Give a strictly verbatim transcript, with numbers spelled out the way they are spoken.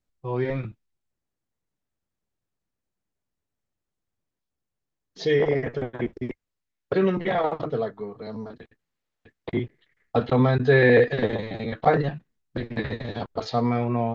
Todo bien. Sí, estoy haciendo un viaje bastante largo realmente. Y actualmente eh, en España, vine a pasarme unos